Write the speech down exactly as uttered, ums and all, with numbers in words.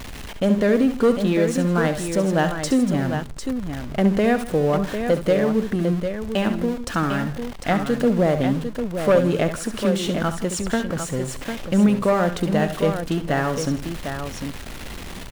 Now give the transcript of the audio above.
and thirty good and years thirty in life still left to him, left to him. And, therefore, and therefore that there would be there would ample be time, ample time after the wedding, after the wedding for the execution, for the execution of, his purposes, of his purposes in regard to in that fifty thousand.